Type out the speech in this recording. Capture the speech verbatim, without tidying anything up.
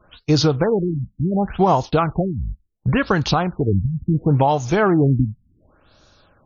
is available at Annex Wealth dot com. Different types of investments involve varying